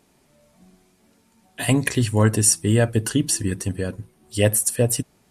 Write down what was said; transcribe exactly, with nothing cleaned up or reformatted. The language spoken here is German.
Eigentlich wollte Svea Betriebswirtin werden, jetzt fährt sie